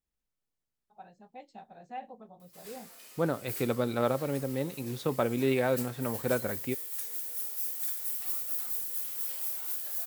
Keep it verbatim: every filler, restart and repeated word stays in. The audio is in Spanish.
Para esa fecha, para esa época cuando salió. Bueno, es que la, la verdad para mí también, incluso para mí Lady Gaga no es una mujer atractiva.